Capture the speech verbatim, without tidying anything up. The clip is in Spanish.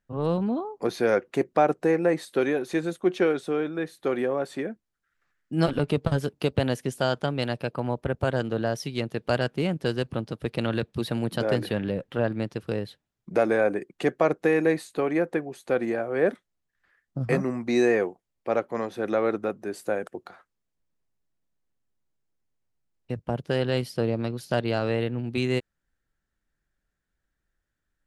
¿Cómo? O sea, ¿qué parte de la historia? ¿Sí has escuchado eso de la historia vacía? No, lo que pasa, qué pena es que estaba también acá como preparando la siguiente para ti, entonces de pronto fue que no le puse mucha Dale, atención, le, realmente fue eso. dale, dale. ¿Qué parte de la historia te gustaría ver en Ajá. un video para conocer la verdad de esta época? ¿Qué parte de la historia me gustaría ver en un video?